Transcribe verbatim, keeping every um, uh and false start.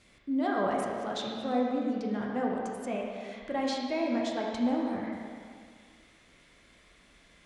No, I said, flushing, for I really did not know what to say, but I should very much like to know her.